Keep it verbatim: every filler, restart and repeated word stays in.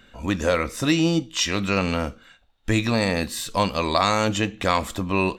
with her three children, piglets on a large, comfortable